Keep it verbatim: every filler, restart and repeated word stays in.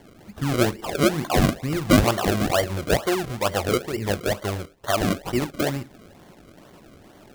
Diese Kronenaußen, die haben eine eigene Gattung, die war da heute in der Gattung Calyptelon